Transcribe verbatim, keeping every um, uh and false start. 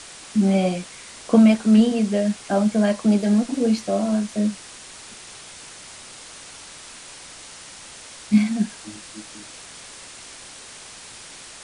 É, comer comida, falam que lá a comida é muito gostosa.